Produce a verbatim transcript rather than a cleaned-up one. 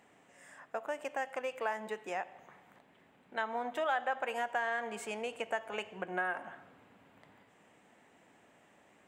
Oke, kita klik lanjut ya. Nah, muncul ada peringatan di sini, kita klik benar.